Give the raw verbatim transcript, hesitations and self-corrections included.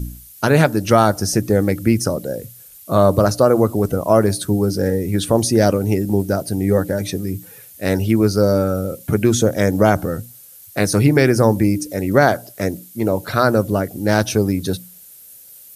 I didn't have the drive to sit there and make beats all day. Uh, but I started working with an artist who was a, he was from Seattle and he had moved out to New York actually. And he was a producer and rapper. And so he made his own beats and he rapped and, you know, kind of like naturally just